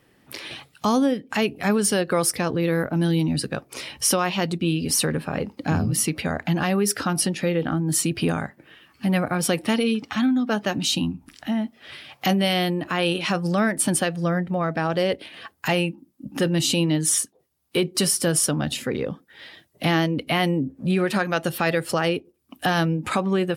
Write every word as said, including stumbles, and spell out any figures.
All the I, I was a Girl Scout leader a million years ago, so I had to be certified uh, mm-hmm. with C P R, and I always concentrated on the C P R. I never. I was like that. I don't know about that machine. Eh. And then I have learned since I've learned more about it. I the machine is it just does so much for you, and and you were talking about the fight or flight. Um, probably the